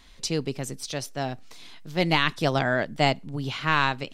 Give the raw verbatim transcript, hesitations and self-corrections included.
too, because it's just the vernacular that we have